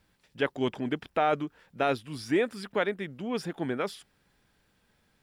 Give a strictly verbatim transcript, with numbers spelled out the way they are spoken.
De acordo com o deputado, das duzentas e quarenta e duas recomendações